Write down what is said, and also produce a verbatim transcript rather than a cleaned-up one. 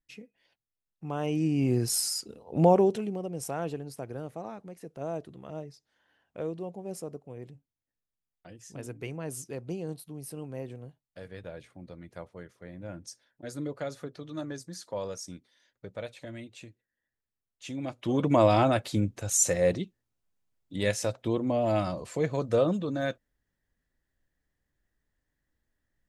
Mas uma hora ou outra ele manda mensagem ali no Instagram, fala, ah, como é que você tá e tudo mais. Aí eu dou uma conversada com ele. Aí Mas é sim, bem mais, é bem antes do ensino médio, né? é verdade, fundamental foi, foi ainda antes. Mas no meu caso foi tudo na mesma escola, assim. Foi praticamente. Tinha uma turma lá na quinta série, e essa turma foi rodando, né?